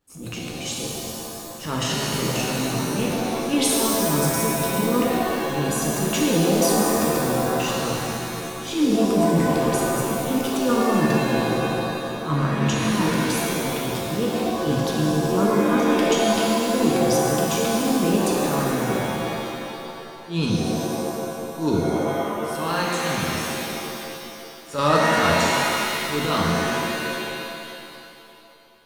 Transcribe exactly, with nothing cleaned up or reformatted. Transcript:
Vücut işte çarşıda dolaşan mahalle bir saat mağazası dikiliyor ve satıcı ile sohbet etmeye başlıyor. Şimdi bugünkü dersimizde ilk diyaloğunu dinleyelim. Ama önce her dersimizde ilgili ilk diyaloglarla geçen kelimeleri gözden geçirelim ve tekrarlayalım. In, bu, saatimiz. Saat kaç? Buradan.